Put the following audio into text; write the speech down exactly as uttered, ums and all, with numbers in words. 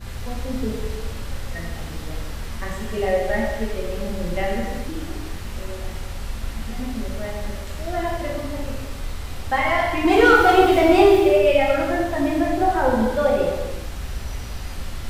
con futuro. Así que la verdad es que tenemos un gran desafío. Para, primero, para que también eh, la conozcan también nuestros auditores.